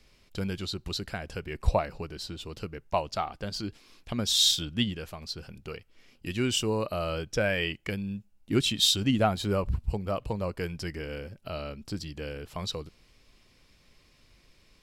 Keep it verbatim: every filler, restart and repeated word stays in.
真的就是不是看起来特别快，或者是说特别爆炸，但是他们使力的方式很对。也就是说，呃，在跟尤其实力当然是要碰到碰到跟这个呃自己的防守的